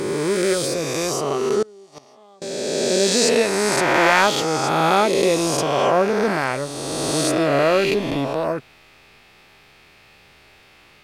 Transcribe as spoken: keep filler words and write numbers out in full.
It is part of the matter which the American people are